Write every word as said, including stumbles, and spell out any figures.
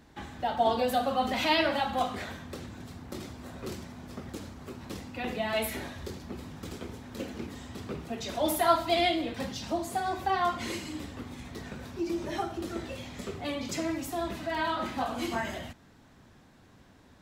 That ball goes up above the head or that book. Good, guys. Put your whole self in, you put your whole self out. You do the hokey pokey. And you turn yourself about. That was part of it.